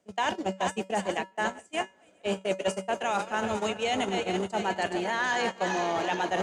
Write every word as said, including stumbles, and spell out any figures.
nuestras cifras de lactancia, este, pero se está trabajando muy bien en, en muchas maternidades, como la maternidad